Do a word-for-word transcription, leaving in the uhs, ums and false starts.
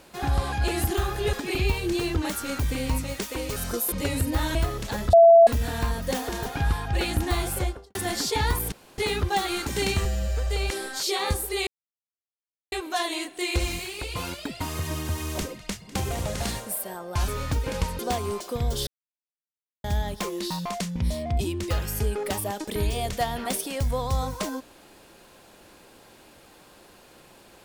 Из рук любви не цветы, цветы, вкус ты знаешь, а ч*** надо. Признайся, за счастливая ты, ты счастливая ты. Салат твою кошку и песика за преданность его.